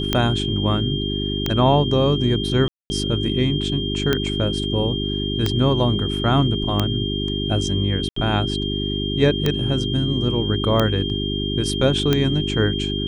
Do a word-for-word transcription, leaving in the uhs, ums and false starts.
old-fashioned one, and although the observance of the ancient church festival is no longer frowned upon, as in years past, yet it has been little regarded, especially in the church